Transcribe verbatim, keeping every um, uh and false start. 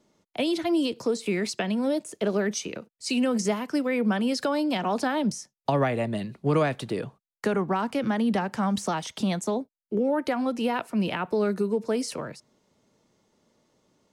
Anytime you get close to your spending limits, it alerts you, so you know exactly where your money is going at all times. All right, I'm in. What do I have to do? Go to rocketmoney.com slash cancel or download the app from the Apple or Google Play stores.